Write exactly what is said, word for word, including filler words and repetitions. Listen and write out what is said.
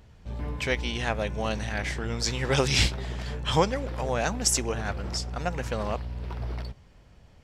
Tricky, you have like one hash rooms in your belly. I wonder. Oh wait, I want to see what happens. I'm not gonna fill them up.